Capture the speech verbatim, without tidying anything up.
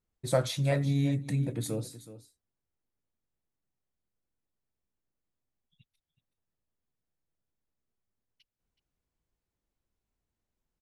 E só tinha ali trinta pessoas.